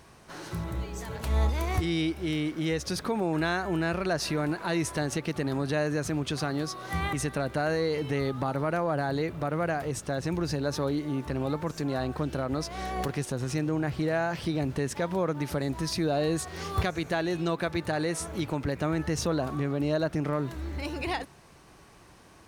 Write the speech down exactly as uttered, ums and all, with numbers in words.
Y, y, y esto es como una, una relación a distancia que tenemos ya desde hace muchos años y se trata de, de Bárbara Barale. Bárbara, estás en Bruselas hoy y tenemos la oportunidad de encontrarnos porque estás haciendo una gira gigantesca por diferentes ciudades, capitales, no capitales y completamente sola. Bienvenida a Latin Roll. Gracias.